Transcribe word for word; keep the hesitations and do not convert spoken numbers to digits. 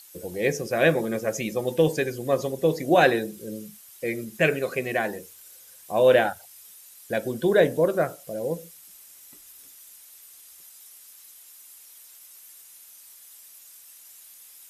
porque eso sabemos que no es así, somos todos seres humanos, somos todos iguales en, en términos generales. Ahora, ¿la cultura importa para vos?